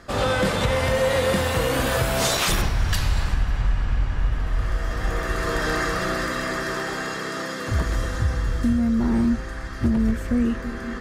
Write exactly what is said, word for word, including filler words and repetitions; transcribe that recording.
You are mine, and we are free.